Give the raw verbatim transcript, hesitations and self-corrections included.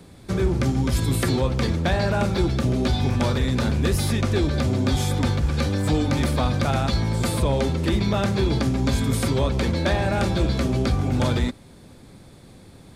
Meu rosto, sua tempera, meu corpo, morena, nesse teu rosto vou me fartar. O sol queima meu rosto, sua tempera, meu corpo, morena.